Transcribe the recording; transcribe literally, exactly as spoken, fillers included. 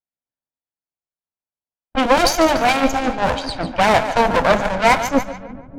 Reversing rains and bursts would gallop forward over the rocks